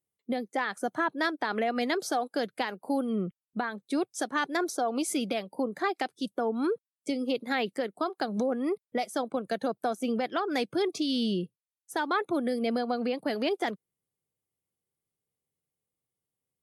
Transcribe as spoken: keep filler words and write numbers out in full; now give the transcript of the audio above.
เนื่องจากสภาพน้ำตามแล้วแม่น้ำสองเกิดการขุ่นบางจุดสภาพน้ำสองมีสีแดงขุ่นคล้ายกับขี้ตมจึงเฮ็ดให้เกิดความกังวลและส่งผลกระทบต่อสิ่งแวดล้อมในพื้นที่ชาวบ้านผู้หนึ่งในเมืองวังเวียงแขวงเวียงจันทน์